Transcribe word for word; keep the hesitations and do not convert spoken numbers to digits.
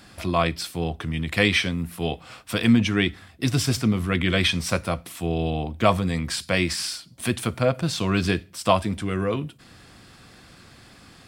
for lights, for communication, for, for imagery. Is the system of regulation set up for governing space fit for purpose, or is it starting to erode?